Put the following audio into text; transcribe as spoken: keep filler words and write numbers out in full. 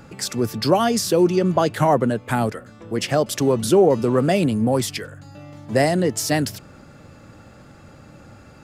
mixed with dry sodium bicarbonate powder, which helps to absorb the remaining moisture. Then it's sent through